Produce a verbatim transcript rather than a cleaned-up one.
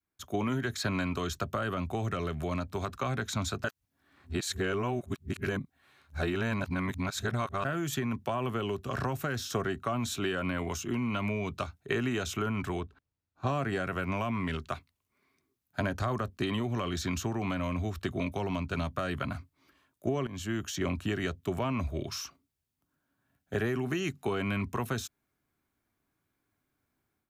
Kuun yhdeksännentoista päivän kohdalle vuonna tuhatkahdeksansataa iskee loukuiden täysin palvelut professori, kanslianeuvos ynnä muuta Elias Lönnrot Haarijärven Lammilta. Hänet haudattiin juhlallisin surumenoon huhtikuun kolmantena päivänä. Kuolin syyksi on kirjattu vanhuus. Reilu viikko ennen professori